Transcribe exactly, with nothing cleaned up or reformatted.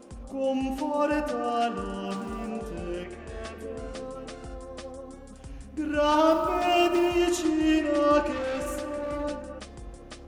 confortamente che gran medicina che